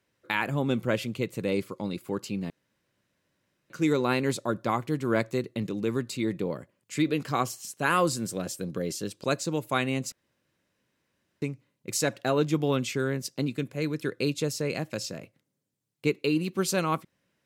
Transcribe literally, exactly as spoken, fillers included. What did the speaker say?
At-home impression kit today for only fourteen ninety-nine. Clear aligners are doctor-directed and delivered to your door. Treatment costs thousands less than braces, flexible financing, accept eligible insurance, and you can pay with your H S A F S A. Get eighty percent off